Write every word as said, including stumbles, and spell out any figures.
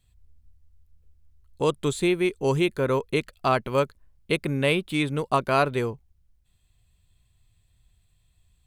ਉਹ ਤੁਸੀਂ ਵੀ ਉਹੀ ਕਰੋ ਇੱਕ ਆਰਟਵਰਕ, ਇੱਕ ਨਈ ਚੀਜ਼ ਨੂੰ ਆਕਾਰ ਦਿਓ.